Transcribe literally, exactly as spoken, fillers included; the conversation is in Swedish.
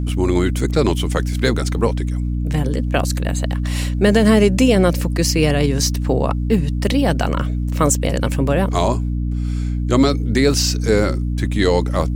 så småningom utvecklade något som faktiskt blev ganska bra, tycker jag. Väldigt bra skulle jag säga. Men den här idén att fokusera just på utredarna fanns med redan från början. Ja, ja men dels eh, tycker jag att